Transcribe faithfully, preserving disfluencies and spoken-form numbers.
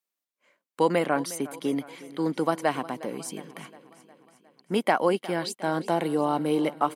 Pomeranssitkin tuntuvat vähäpätöisiltä. Mitä oikeastaan tarjoaa meille